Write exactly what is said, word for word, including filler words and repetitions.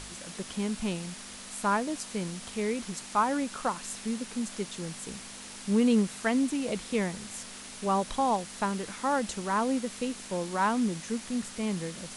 of the campaign, Silas Finn carried his fiery cross through the constituency, winning frenzied adherents, while Paul found it hard to rally the faithful round the drooping standard of